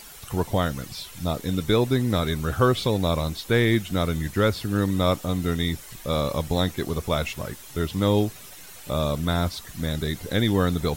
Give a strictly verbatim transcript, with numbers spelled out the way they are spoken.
requirements. Not in the building, not in rehearsal, not on stage, not in your dressing room, not underneath uh, a blanket with a flashlight. There's no uh, mask mandate anywhere in the bill.